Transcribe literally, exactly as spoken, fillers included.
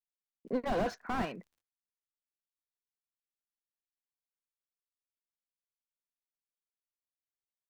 Yeah, that's kind.